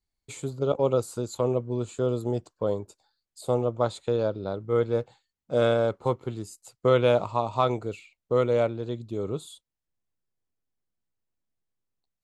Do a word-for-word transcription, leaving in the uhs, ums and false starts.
beş yüz lira orası, sonra buluşuyoruz midpoint, sonra başka yerler, böyle e, popülist, böyle ha hunger, böyle yerlere gidiyoruz.